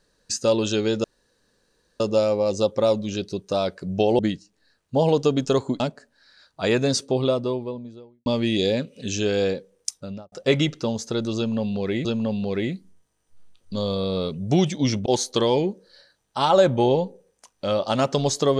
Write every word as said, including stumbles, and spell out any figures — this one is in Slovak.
stalo, že veda dáva za pravdu, že to tak bolo byť. Mohlo to byť trochu inak a jeden z pohľadov veľmi zaujímavý je, že nad Egyptom v Stredozemnom mori, v Zemnom mori e, buď už ostrov, alebo e, a na tom ostrove